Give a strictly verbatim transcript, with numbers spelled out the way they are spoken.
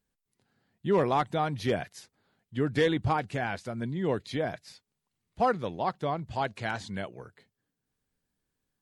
You are Locked On Jets, your daily podcast on the New York Jets, part of the Locked On Podcast Network.